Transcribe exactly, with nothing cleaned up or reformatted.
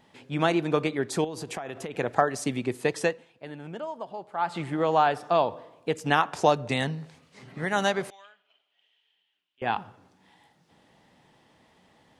You might even go get your tools to try to take it apart to see if you could fix it. And in the middle of the whole process, you realize, oh, it's not plugged in. You ever done that before? Yeah.